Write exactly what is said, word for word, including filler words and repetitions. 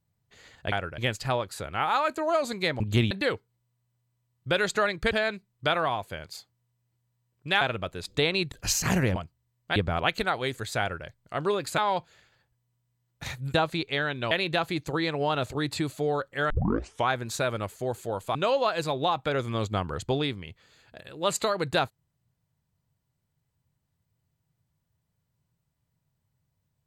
Saturday against Hellickson. I, I like the Royals in game one. Giddy. I do. Better starting pen, better offense. Now about this. Danny, Saturday one. About. I cannot wait for Saturday. I'm really excited. Duffy, Aaron Nola. Danny Duffy, three and one, a three two four. Aaron, five and seven, a four four five. Nola is a lot better than those numbers, believe me. Let's start with Duffy.